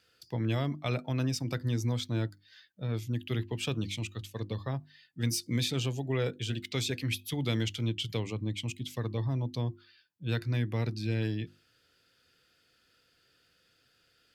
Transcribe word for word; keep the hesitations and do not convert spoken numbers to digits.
wspomniałem, ale one nie są tak nieznośne jak w niektórych poprzednich książkach Twardocha, więc myślę, że w ogóle jeżeli ktoś jakimś cudem jeszcze nie czytał żadnej książki Twardocha, no to jak najbardziej